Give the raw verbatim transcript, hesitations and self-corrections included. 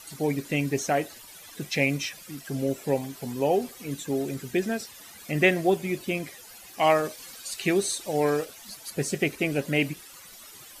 before you think decide to change, to move from, from law into, into business? And then what do you think are skills or specific things that maybe